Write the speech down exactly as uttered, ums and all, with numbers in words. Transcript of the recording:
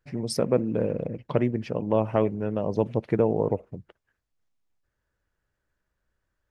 في المستقبل آه، القريب ان شاء الله هحاول ان انا اظبط كده واروح.